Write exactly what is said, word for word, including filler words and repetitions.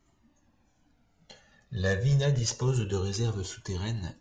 La Vina dispose de réserves souterraines.